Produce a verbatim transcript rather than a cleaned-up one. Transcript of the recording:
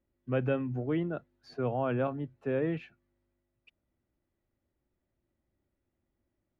Madame Bruyn se rend à l'Ermitage,